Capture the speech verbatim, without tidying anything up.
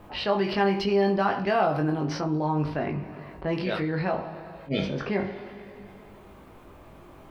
shelby county t n dot gov, and then on some long thing. Thank you yeah. for your help, mm. says Karen.